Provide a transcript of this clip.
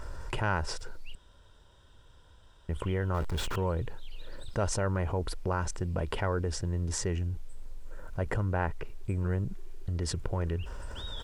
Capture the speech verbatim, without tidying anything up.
cast, if we are not destroyed. Thus are my hopes blasted by cowardice and indecision. I come back ignorant and disappointed.